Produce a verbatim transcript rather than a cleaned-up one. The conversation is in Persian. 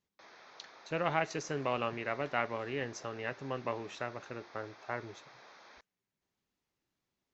چرا هرچه سن بالا میرود دربارهی انسانیتمان باهوشتر و خردمندتر میشویم؟